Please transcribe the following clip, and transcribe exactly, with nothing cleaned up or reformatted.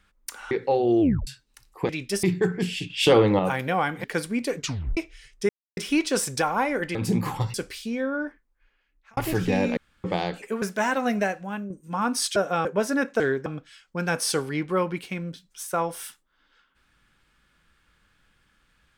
old Quiddy dis- showing up. I know. I'm because we did, did. Did he just die or did he disappear? How did I forget. He, I go back. It was battling that one monster. Uh, wasn't it the um, when that Cerebro became self?